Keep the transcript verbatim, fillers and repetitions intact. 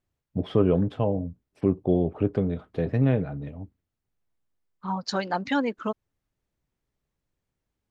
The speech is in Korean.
목소리 엄청 굵고 그랬던 게 갑자기 생각이 나네요. 아, 저희 남편이 그런